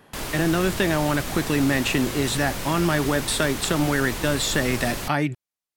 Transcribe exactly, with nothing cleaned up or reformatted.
And another thing I want to quickly mention is that on my website somewhere it does say that I